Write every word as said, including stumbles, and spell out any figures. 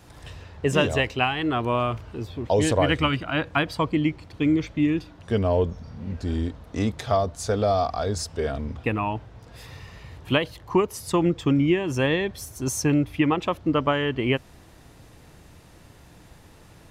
Ist halt ja. sehr klein, aber es wird, glaube ich, Alps Hockey League drin gespielt. Genau, die E K Zeller Eisbären. Genau. Vielleicht kurz zum Turnier selbst. Es sind vier Mannschaften dabei. Der